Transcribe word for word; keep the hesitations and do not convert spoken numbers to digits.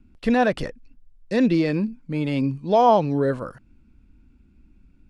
Connecticut. Indian, meaning long river.